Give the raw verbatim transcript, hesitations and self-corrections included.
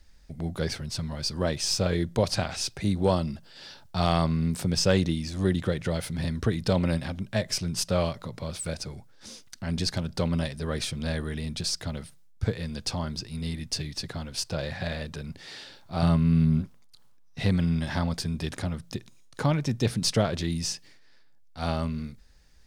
we'll go through and summarise the race. So Bottas, P one um, for Mercedes, really great drive from him, pretty dominant, had an excellent start, got past Vettel, and just kind of dominated the race from there really, and just kind of put in the times that he needed to to kind of stay ahead. And um, him and Hamilton did kind of did, kind of did different strategies. Um,